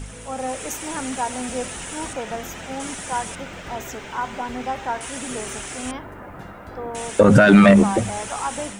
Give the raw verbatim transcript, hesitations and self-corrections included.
और इसमें हम डालेंगे to table spoon tartaric acid. आप दानेदार टार्टरी भी ले सकते हैं। तो तो दाल में है तो अब एक